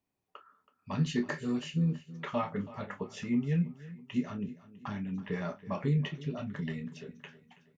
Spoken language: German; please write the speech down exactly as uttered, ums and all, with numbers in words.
Manche Kirchen tragen Patrozinien, die an einen der Marientitel angelehnt sind.